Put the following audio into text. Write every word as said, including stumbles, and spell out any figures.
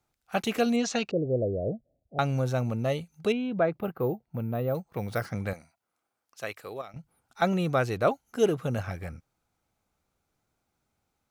आथिखालनि साइकेल गलायाव आं मोजां मोन्नाय बै बाइकफोरखौ मोन्नायाव रंजाखांदों, जायखौ आं आंनि बाजेटआव गोरोबहोनो हागोन।